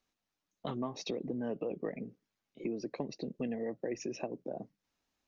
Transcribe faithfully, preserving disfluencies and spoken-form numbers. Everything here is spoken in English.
A master at the Nürburgring, he was a constant winner of races held there.